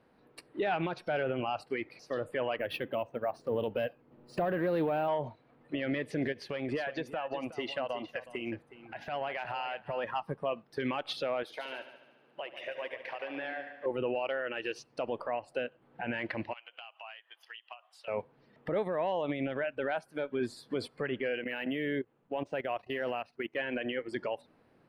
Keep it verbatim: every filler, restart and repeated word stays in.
Yeah, much better than last week. Sort of feel like I shook off the rust a little bit. Started really well, you know, made some good swings. Yeah, just that one tee shot on fifteen. I felt like I had probably half a club too much, so I was trying to like hit like a cut in there over the water, and I just double crossed it and then compounded that by the three putt. So, but overall, I mean, the re- the rest of it was was pretty good. I mean, I knew once I got here last weekend, I knew it was a golf